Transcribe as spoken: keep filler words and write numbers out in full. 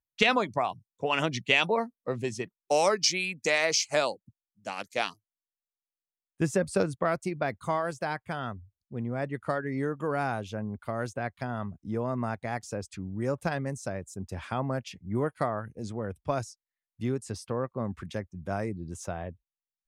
Gambling problem? Call one eight hundred gambler or visit r g dash help dot com. This episode is brought to you by Cars dot com. When you add your car to your garage on Cars dot com, you'll unlock access to real-time insights into how much your car is worth. Plus, view its historical and projected value to decide